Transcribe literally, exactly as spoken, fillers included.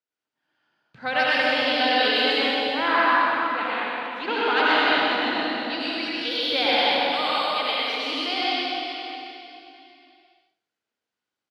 Productivity, innovation, yeah, yeah. You don't buy that. You create it.